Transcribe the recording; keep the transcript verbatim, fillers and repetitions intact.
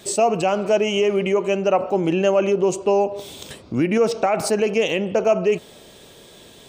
सब जानकारी ये वीडियो के अंदर आपको मिलने वाली है दोस्तों। वीडियो स्टार्ट से लेके एंड तक आप देख